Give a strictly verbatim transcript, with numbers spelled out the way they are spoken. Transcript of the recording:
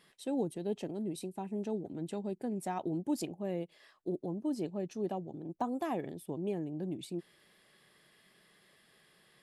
所以我觉得整个女性发生之后，我们就会更加，我们不仅会，我我们不仅会注意到我们当代人所面临的女性。